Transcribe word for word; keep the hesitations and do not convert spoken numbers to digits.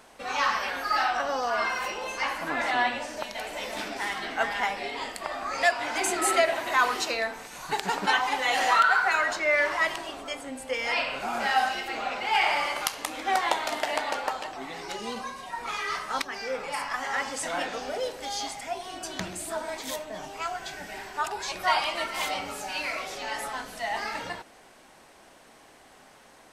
Okay. Nope, this instead of a power chair. A power chair. How do you need this instead? So if I do this. Are you going to give me? Oh my goodness. I, I just can't believe that she's taking T D so much more than a power chair. How old she? It's an independent spirit. She just wants to.